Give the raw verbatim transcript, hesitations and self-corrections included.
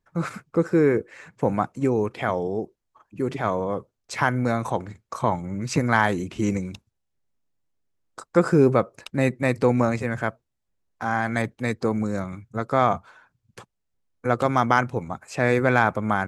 ก็คือผมอะอยู่แถวอยู่แถวชานเมืองของของเชียงรายอีกทีหนึ่งก็คือแบบในในตัวเมืองใช่ไหมครับอ่าในในตัวเมืองแล้วก็แล้วก็มาบ้านผมอะใช้เวลาประมาณ